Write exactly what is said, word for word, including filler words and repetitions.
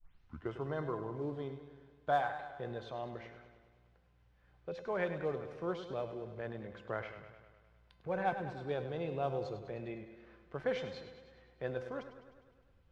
Because remember, we're moving back in this embouchure. Let's go ahead and go to the first level of bending expression. What happens is we have many levels of bending proficiency. And the first